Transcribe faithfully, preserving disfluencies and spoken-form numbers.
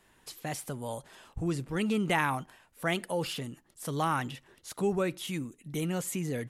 Festival, who is bringing down Frank Ocean, Solange, Schoolboy Q, Daniel Caesar,